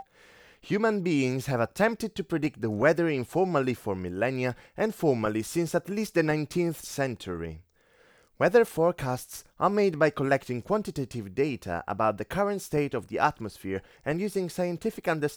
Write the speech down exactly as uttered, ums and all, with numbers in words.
Human beings have attempted to predict the weather informally for millennia and formally since at least the nineteenth century. Weather forecasts are made by collecting quantitative data about the current state of the atmosphere and using scientific understanding